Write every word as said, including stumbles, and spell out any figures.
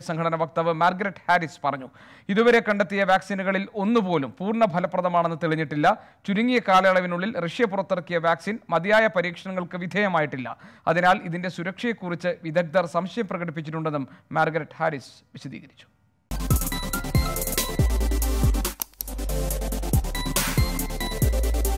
സംഘടന വക്താവ് മാർഗരറ്റ് ഹാരിസ് പറഞ്ഞു. ഇതുവരെ കണ്ടെത്തിയ വാക്സിനുകളിൽ ഒന്നുപോലും പൂർണ്ണ ഫലപ്രദമാണെന്ന് തെളിഞ്ഞിട്ടില്ല. ചുരുങ്ങിയ കാലയളവിനുള്ളിൽ റഷ്യ പുറത്തിറക്കിയ വാക്സിൻ മതിയായ പരീക്ഷണങ്ങൾക്ക് വിധേയമായിട്ടില്ല. അതിനാൽ ഇതിന്റെ സുരക്ഷയെക്കുറിച്ച് വിദഗ്ധർ സംശയം പ്രകടിപ്പിച്ചിട്ടുണ്ടെന്നും മാർഗരറ്റ് ഹാരിസ് വിശദീകരിച്ചു.